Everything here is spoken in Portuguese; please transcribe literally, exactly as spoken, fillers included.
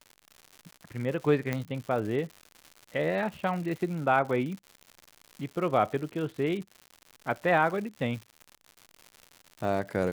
A primeira coisa que a gente tem que fazer é achar um desse lindágua aí e provar. Pelo que eu sei, até água ele tem. Ah, cara,